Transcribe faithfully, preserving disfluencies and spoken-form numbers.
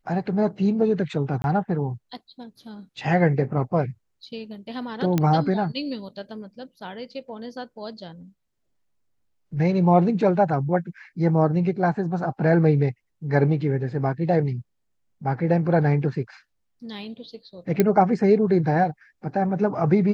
अरे तो मेरा तीन बजे तक चलता था ना फिर वो, अच्छा अच्छा। छह घंटे प्रॉपर। छह घंटे, हमारा तो तो वहां एकदम पे ना, मॉर्निंग में होता था, मतलब साढ़े छह पौने सात पहुंच जाना। नहीं नहीं मॉर्निंग चलता था, बट ये मॉर्निंग की क्लासेस बस अप्रैल मई में, गर्मी की वजह से, बाकी टाइम नहीं। बाकी टाइम पूरा nine to six. Nine to six होता लेकिन वो था। काफी सही रूटीन था यार। पता है मतलब अभी भी